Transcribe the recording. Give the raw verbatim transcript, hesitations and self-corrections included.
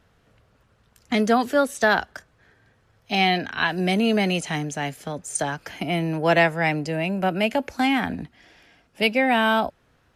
And don't feel stuck. And I, many, many times I've felt stuck in whatever I'm doing, but make a plan. Figure out